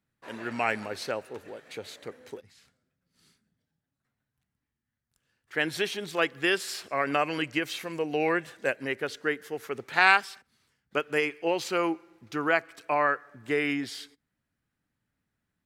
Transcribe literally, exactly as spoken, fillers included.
and remind myself of what just took place. Transitions like this are not only gifts from the Lord that make us grateful for the past, but they also direct our gaze